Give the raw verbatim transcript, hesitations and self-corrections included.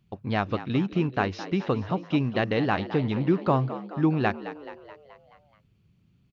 Một nhà vật lý thiên tài Stephen Hawking đã để lại cho những đứa con, luôn lạc